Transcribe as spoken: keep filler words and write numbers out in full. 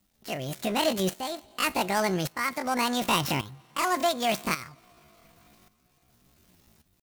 Curious, committed to safe, ethical, and responsible manufacturing. Elevate your style.